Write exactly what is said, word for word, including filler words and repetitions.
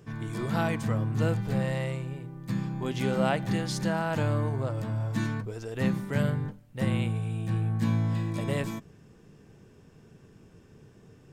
You hide from the pain. Would you like to start over with a different name? And if